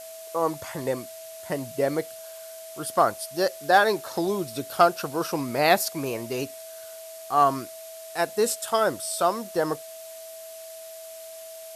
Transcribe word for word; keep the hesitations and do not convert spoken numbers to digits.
um, pandem- pandemic response. Th- that includes the controversial mask mandate. Um, at this time, some Democrats